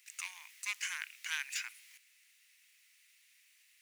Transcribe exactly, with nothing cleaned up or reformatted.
ก็ก็ทานทานครับ